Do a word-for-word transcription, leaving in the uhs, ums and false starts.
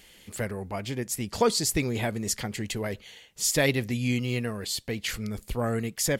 federal budget. It's the closest thing we have in this country to a State of the Union or a speech from the throne, except